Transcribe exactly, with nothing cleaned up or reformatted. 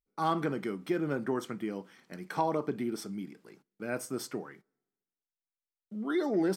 I'm going to go get an endorsement deal, and he called up Adidas immediately. That's the story. Realistically,